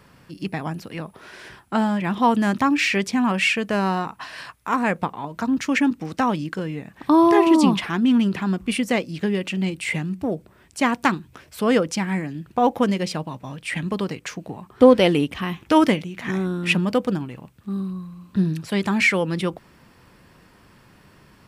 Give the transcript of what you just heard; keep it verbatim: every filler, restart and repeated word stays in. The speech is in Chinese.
一百万左右。呃，然后呢，当时钱老师的二宝刚出生不到一个月，哦、但是警察命令他们必须在一个月之内全部家当，所有家人，包括那个小宝宝，全部都得出国，都得离开，都得离开，嗯、什么都不能留。嗯嗯，所以当时我们就。